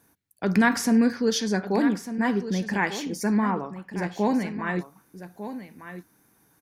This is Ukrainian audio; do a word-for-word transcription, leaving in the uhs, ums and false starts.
Однак самих лише законів, навіть найкращих, замало. Закони мають... Закони мають